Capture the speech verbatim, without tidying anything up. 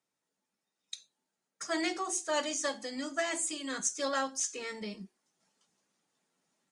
Clinical studies of the new vaccine are still outstanding.